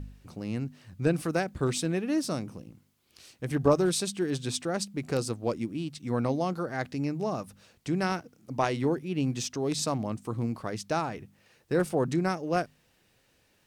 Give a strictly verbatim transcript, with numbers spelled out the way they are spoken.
clean, then for that person it is unclean. If your brother or sister is distressed because of what you eat, you are no longer acting in love. Do not, by your eating, destroy someone for whom Christ died. Therefore, do not let